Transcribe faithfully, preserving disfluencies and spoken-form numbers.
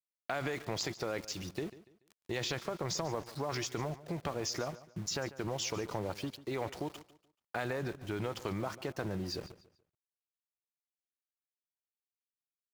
avec mon secteur d'activité. Et à chaque fois, comme ça, on va pouvoir justement comparer cela directement sur l'écran graphique et entre autres à l'aide de notre Market Analyzer.